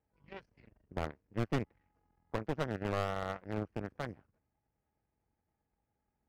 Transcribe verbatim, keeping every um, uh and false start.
Vale, Justin, ¿cuántos años lleva usted en España?